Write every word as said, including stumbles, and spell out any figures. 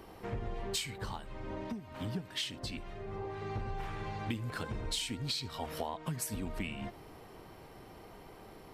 去看不一样的世界。林肯全新豪华 I C U V。